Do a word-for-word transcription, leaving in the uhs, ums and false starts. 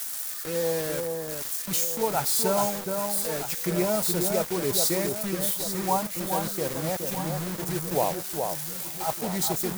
é, exploração é, de crianças e adolescentes no âmbito da internet e no mundo virtual. A Polícia Federal